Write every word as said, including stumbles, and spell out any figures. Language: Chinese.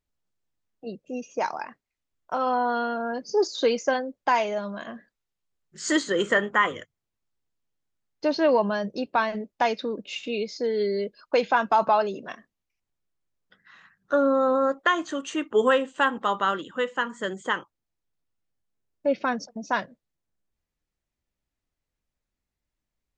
笔记小啊，呃，是随身带的吗？是随身带的。就是我们一般带出去是会放包包里嘛？呃，带出去不会放包包里，会放身上。会放身上。